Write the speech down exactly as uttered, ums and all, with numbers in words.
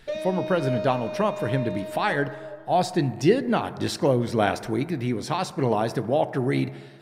Former President Donald Trump, for him to be fired, Austin did not disclose last week that he was hospitalized at Walter Reed